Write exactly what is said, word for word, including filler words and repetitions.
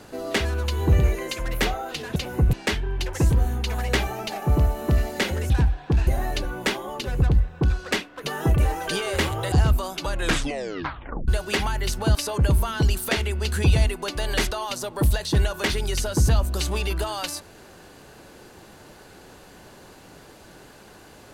That we might as well, so divinely fated. We created within the stars, a reflection of a genius herself, cause we the gods.